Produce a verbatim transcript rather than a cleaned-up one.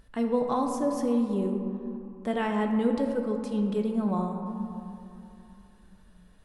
I will also say to you that I had no difficulty in getting along.